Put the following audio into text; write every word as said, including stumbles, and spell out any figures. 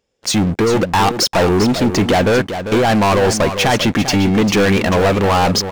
to build apps by linking together A I models like ChatGPT, Midjourney, and Eleven Labs